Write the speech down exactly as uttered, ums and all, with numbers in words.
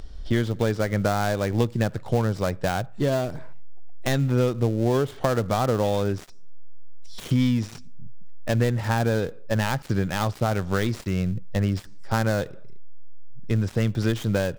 here's a place I can die, like looking at the corners like that. Yeah. And the the worst part about it all is he's and then had a an accident outside of racing, and he's kind of in the same position that